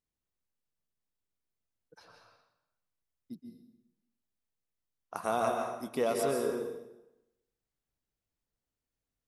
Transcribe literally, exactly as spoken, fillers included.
Y, ajá, y que hace,